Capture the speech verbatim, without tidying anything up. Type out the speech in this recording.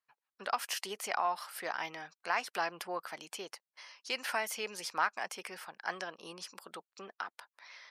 Und oft steht sie auch für eine gleichbleibend hohe Qualität. Jedenfalls heben sich Markenartikel von anderen ähnlichen Produkten ab.